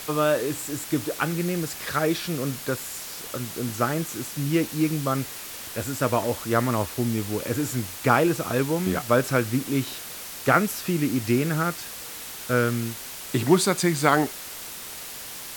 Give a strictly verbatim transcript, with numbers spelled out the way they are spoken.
Aber es, es gibt angenehmes Kreischen und das und, und seins ist mir irgendwann, das ist aber auch Jammern auf hohem Niveau. Es ist ein geiles Album, ja. weil es halt wirklich ganz viele Ideen hat. Ähm, ich muss tatsächlich sagen,